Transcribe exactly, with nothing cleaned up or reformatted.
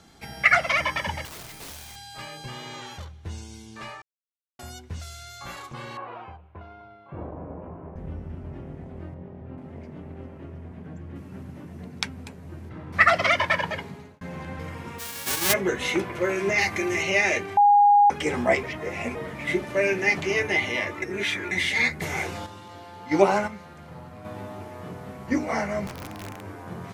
Remember, shoot for the neck and the head. Get him right in the head. Shoot for the neck and the head. And you shoot a shotgun. You want him? You want him?